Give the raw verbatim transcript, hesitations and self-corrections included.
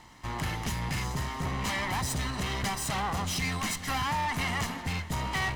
Where I stood, I saw she was crying.